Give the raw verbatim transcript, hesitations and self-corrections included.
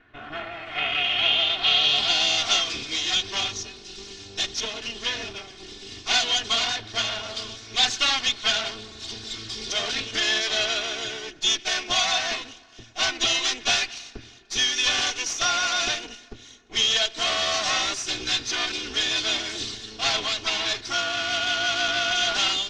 Jordan River, I want my crown.